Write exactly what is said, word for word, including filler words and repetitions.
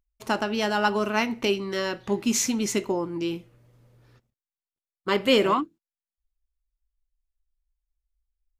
portata via dalla corrente in eh, pochissimi secondi. Ma è vero?